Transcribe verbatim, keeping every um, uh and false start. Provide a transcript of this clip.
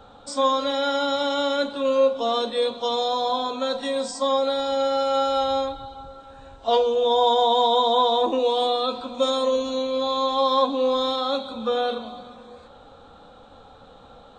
الصلاة قد قامت الصلاة الله أكبر الله أكبر